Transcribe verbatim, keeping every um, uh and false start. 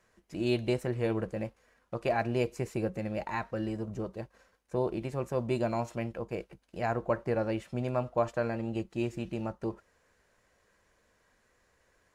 Eight ಡೇಸಲ್ಲಿ ಹೇಳ್ಬಿಡ್ತೇನೆ. Okay, early excess ಸಿಗುತ್ತೆ ನಿಮಗೆ ಆ್ಯಪಲ್ಲಿ ಇದ್ರ ಜೊತೆ. So it is also big announcement. Okay, ಯಾರು ಕೊಡ್ತಿರೋದು ಇಷ್ಟು ಮಿನಿಮಮ್ ಕಾಸ್ಟಲ್ಲ ನಿಮಗೆ ಕೆ ಸಿ ಟಿ ಮತ್ತು